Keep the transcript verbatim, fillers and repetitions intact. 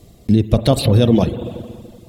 Les patates sont hermées.